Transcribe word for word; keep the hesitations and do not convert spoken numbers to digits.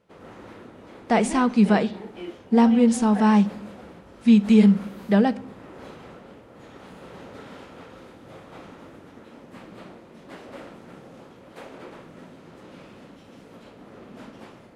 Tại sao kỳ vậy? Lam Nguyên so vai. Vì tiền, đó là...